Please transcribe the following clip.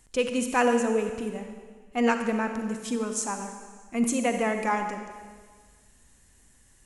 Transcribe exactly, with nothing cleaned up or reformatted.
Take these fellows away, Peter, and lock them up in the fuel cellar, and see that they are guarded.